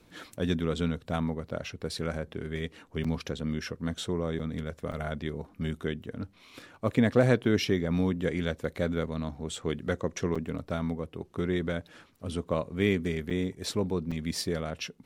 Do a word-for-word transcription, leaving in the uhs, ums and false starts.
Egyedül az önök támogatása teszi lehetővé, hogy most ez a műsor megszólaljon, illetve a rádió működjön. Akinek lehetősége, módja, illetve kedve van ahhoz, hogy bekapcsolódjon a támogatók körébe, azok a double-u double-u double pont slobodny vysielac